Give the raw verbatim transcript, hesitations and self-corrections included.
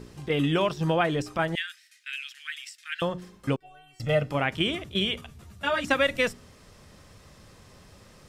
de Lords Mobile España, Lords Mobile Hispano, lo podéis ver por aquí y vais a ver que es